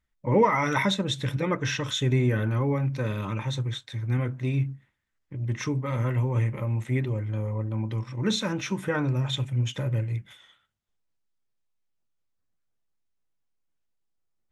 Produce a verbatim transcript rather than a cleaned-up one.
وهو على حسب استخدامك الشخصي ليه، يعني هو انت على حسب استخدامك ليه بتشوف بقى هل هو هيبقى مفيد ولا ولا مضر، ولسه هنشوف يعني اللي هيحصل في المستقبل ايه.